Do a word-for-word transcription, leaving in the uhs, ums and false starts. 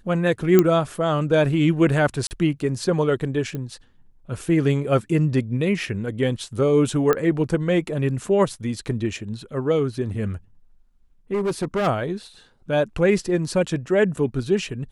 When Nekhludoff found that he would have to speak in similar conditions, a feeling of indignation against those who were able to make and enforce these conditions arose in him. He was surprised that, placed in such a dreadful position,